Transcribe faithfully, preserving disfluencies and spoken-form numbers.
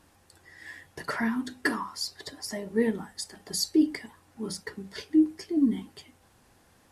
The crowd gasped as they realized that the speaker was completely naked.